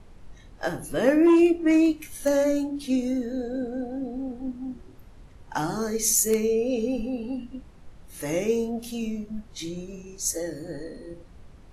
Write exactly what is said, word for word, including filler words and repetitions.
A very big thank you. I say thank you, Jesus.